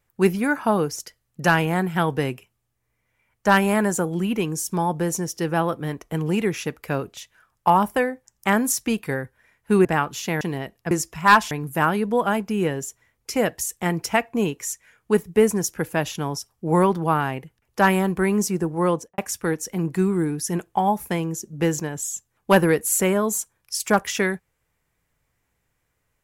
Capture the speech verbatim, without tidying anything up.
with your host, Diane Helbig. Diane is a leading small business development and leadership coach, author, and speaker who, about sharing it, is passing valuable ideas, tips, and techniques with business professionals worldwide. Diane brings you the world's experts and gurus in all things business, whether it's sales, structure,